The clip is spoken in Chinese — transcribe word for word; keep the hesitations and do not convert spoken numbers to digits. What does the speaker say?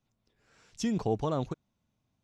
进口博览会